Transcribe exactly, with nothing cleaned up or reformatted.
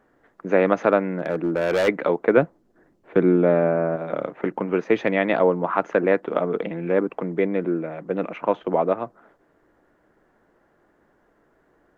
زي مثلا الراج او كده، في ال في الكونفرسيشن يعني، او المحادثه اللي هي بتبقى يعني اللي هي بتكون بين ال بين الاشخاص وبعضها.